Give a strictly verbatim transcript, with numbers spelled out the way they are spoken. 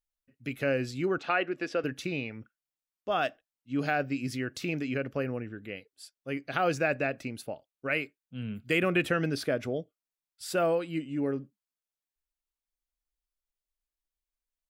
because you were tied with this other team, but you had the easier team that you had to play in one of your games. Like, how is that that team's fault, right? Mm. They don't determine the schedule. So you, you are